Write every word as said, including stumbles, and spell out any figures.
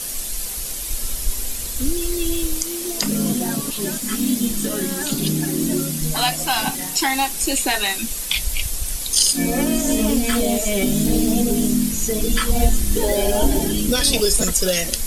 Alexa, turn up to seven. Now she listening to that.